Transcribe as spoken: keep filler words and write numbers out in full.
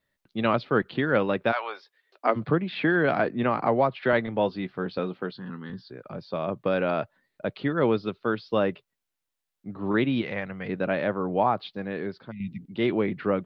You know, as for Akira, like that was, I'm pretty sure I, you know, I watched Dragon Ball Z first. That was the first anime I saw, but uh, Akira was the first like gritty anime that I ever watched, and it was kind of the gateway drug